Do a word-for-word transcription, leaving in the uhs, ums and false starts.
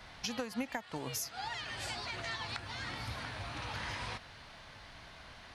de dois mil e quatorze.